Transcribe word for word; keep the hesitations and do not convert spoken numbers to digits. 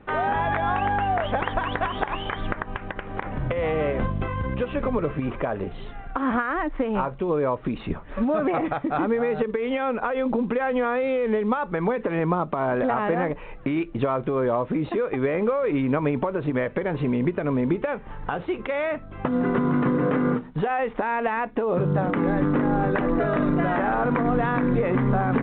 eh, yo soy como los fiscales. Ajá, sí. Actúo de oficio. Muy bien. A mí me dicen, Piñón, hay un cumpleaños ahí en el mapa, me muestran el mapa claro. apenas, y yo actúo de oficio y vengo y no me importa si me esperan, si me invitan o no me invitan. Así que ya está la torta, ya está la torta, ya armó la fiesta.